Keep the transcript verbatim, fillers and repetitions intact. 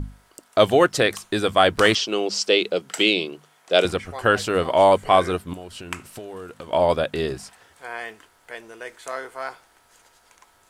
A vortex is a vibrational state of being that is a precursor of all positive motion forward of all that is. And bend the legs over.